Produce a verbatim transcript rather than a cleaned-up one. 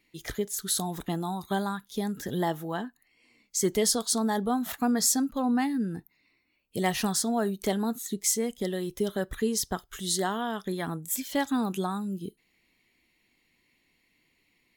écrite sous son vrai nom Roland Kent Lavoie. C'était sur son album From a Simple Man. Et la chanson a eu tellement de succès qu'elle a été reprise par plusieurs et en différentes langues.